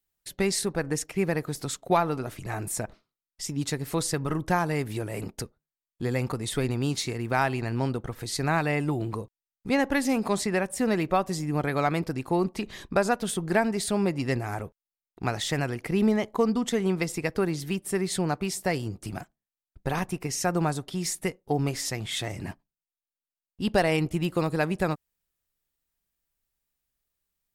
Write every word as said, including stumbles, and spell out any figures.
Spesso per descrivere questo squalo della finanza si dice che fosse brutale e violento. L'elenco dei suoi nemici e rivali nel mondo professionale è lungo. Viene presa in considerazione l'ipotesi di un regolamento di conti basato su grandi somme di denaro, ma la scena del crimine conduce gli investigatori svizzeri su una pista intima: pratiche sadomasochiste o messa in scena. I parenti dicono che la vita